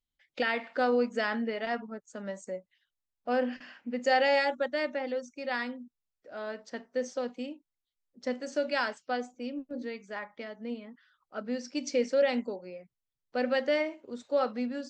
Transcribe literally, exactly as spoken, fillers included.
CLAT का वो exam दे रहा है बहुत समय से। और बेचारा यार, पता है पहले उसकी रैंक छत्तीस सौ थी, छत्तीस सौ के आसपास थी, मुझे एग्जैक्ट याद नहीं है। अभी उसकी छह सौ रैंक हो गई है। पर पता है उसको अभी भी